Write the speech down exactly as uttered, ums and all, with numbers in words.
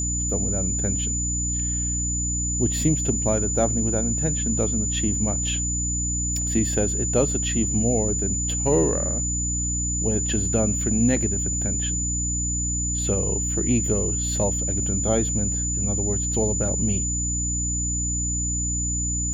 done without intention, which seems to imply that davening without intention doesn't achieve much. So he says it does achieve more than Torah, which is done for negative intention. So for ego, self-aggrandizement, in other words, it's all about me.